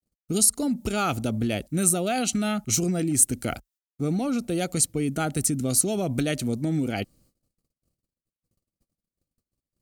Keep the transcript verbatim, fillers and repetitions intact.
Роском Правда, блядь, незалежна журналістика. Ви можете якось поєднати ці два слова, блядь, в одному реченні?